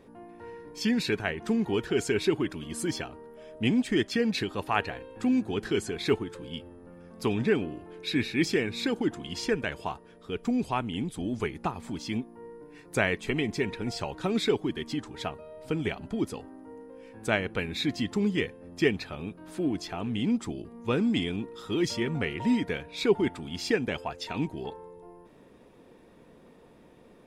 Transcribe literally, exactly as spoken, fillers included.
新时代中国特色社会主义思想，明确坚持和发展中国特色社会主义，总任务是实现社会主义现代化和中华民族伟大复兴。在全面建成小康社会的基础上，分两步走，在本世纪中叶建成富强民主、文明、和谐、美丽的社会主义现代化强国。